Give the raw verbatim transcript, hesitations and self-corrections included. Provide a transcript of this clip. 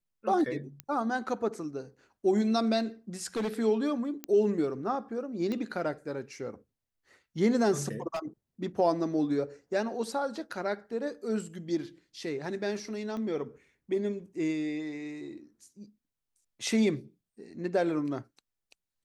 Okey. Banket tamamen kapatıldı. Oyundan ben diskalifiye oluyor muyum? Olmuyorum. Ne yapıyorum? Yeni bir karakter açıyorum. Yeniden Okey. sıfırdan bir puanlama oluyor. Yani o sadece karaktere özgü bir şey. Hani ben şuna inanmıyorum. Benim eee, şeyim, e, ne derler ona?